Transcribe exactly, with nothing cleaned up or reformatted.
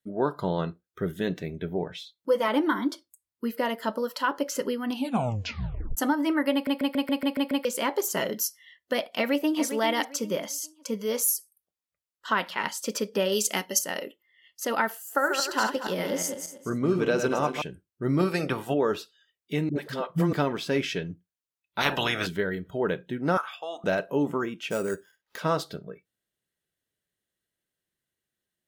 work on preventing divorce. With that in mind, we've got a couple of topics that we want to hit on. Some of them are going to this episodes, but everything has everything, led up to this, to this podcast, to today's episode. So our first, first topic is... Remove it as an option. Removing divorce in the con- from conversation, I believe, is very important. Do not hold that over each other constantly.